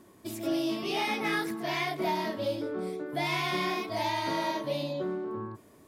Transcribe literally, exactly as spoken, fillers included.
Wie Weihnacht werden will, werden will.